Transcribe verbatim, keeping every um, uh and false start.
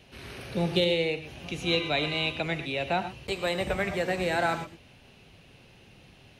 क्योंकि किसी एक भाई ने कमेंट किया था एक भाई ने कमेंट किया था कि यार आप